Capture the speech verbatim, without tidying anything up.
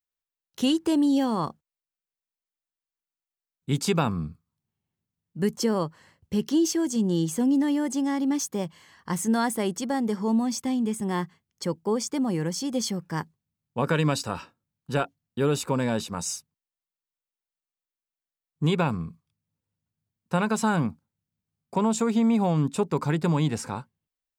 聞いてみよう。いちばん、部長、北京商事に急ぎの用事がありまして、明日の朝一番で訪問したいんですが、直行してもよろしいでしょうか。わかりました。じゃあ、よろしくお願いします。にばん、田中さん、この商品見本ちょっと借りてもいいですか？